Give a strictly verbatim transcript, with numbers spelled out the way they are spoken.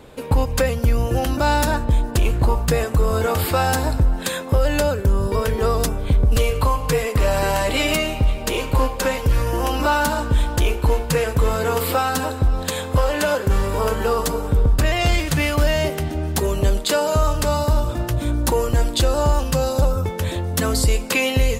Nikupe nyumba, nikupe gorofa, ololo olo. Nikupe gari, nikupe nyumba, nikupe gorofa, ololo olo. Baby we, kuna mchongo, kuna mchongo, na usikili